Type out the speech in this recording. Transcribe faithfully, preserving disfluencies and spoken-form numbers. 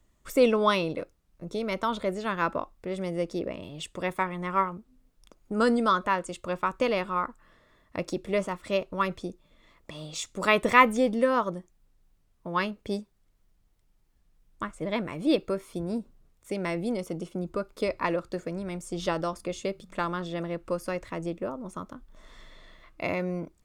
pousser loin, là. OK? Mettons, je rédige un rapport. Puis là, je me dis, OK, ben je pourrais faire une erreur monumentale, tu sais, je pourrais faire telle erreur. OK, puis là, ça ferait, ouais, puis, ben je pourrais être radiée de l'ordre. Ouais, puis, ouais, c'est vrai, ma vie n'est pas finie. Tu sais, ma vie ne se définit pas qu'à l'orthophonie, même si j'adore ce que je fais, puis clairement, j'aimerais pas ça être radiée de l'ordre, on s'entend. Euh,